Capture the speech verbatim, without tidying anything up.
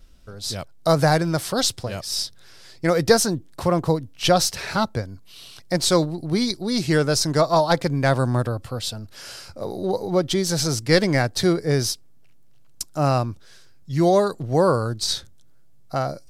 yep. of that in the first place. Yep. You know, it doesn't, quote unquote, just happen. And so we we hear this and go, oh, I could never murder a person. Uh, what Jesus is getting at, too, is um, your words uh,